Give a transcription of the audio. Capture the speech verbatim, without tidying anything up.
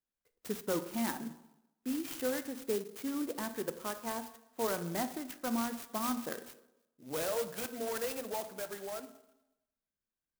to Spokane. Be sure to stay tuned after the podcast for a message from our sponsors. Well, good morning and welcome everyone.